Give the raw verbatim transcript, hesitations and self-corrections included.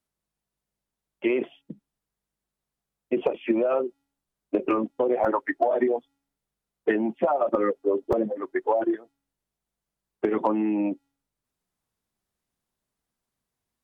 que es esa ciudad de productores agropecuarios, pensada para los productores agropecuarios, pero con